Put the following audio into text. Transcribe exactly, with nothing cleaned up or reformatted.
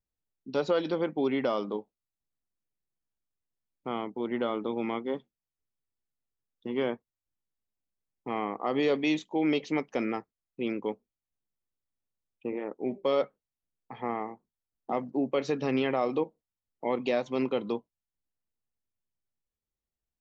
दस वाली तो फिर पूरी डाल दो। हाँ पूरी डाल दो घुमा के। ठीक है। हाँ अभी अभी इसको मिक्स मत करना क्रीम को। ठीक है ऊपर। हाँ अब ऊपर से धनिया डाल दो और गैस बंद कर दो।